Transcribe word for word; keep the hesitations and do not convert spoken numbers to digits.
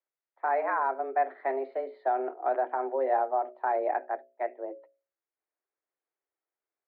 Tai haf yn berchen i Saeson oedd y rhan fwyaf o'r tai a dargedwyd.